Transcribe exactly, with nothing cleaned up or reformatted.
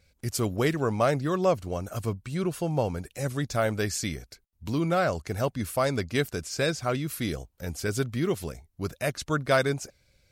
It's a way to remind your loved one of a beautiful moment every time they see it. Blue Nile can help you find the gift that says how you feel and says it beautifully with expert guidance